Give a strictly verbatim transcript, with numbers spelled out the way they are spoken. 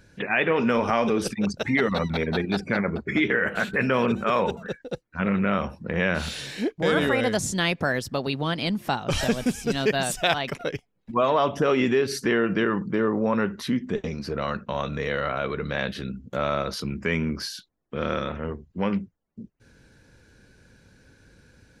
I don't know how those things appear on there. They just kind of appear. I don't know. I don't know. Yeah. We're anyway. afraid of the snipers, but we want info. So it's, you know, the exactly. like. Well, I'll tell you this. There, there, there are one or two things that aren't on there, I would imagine. Uh, some things, uh, one.